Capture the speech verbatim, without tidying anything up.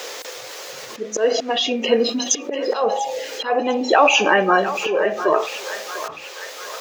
Mit solchen Maschinen kenne ich mich zufällig aus. Ich habe nämlich auch schon einmal auf U F O.